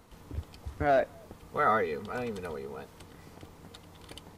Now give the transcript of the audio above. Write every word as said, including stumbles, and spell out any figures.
Right. Where are you? I don't even know where you went.